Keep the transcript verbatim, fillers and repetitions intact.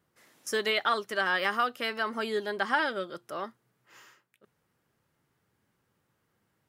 Så det är alltid det här, jaha okej, vem har julen det här året då?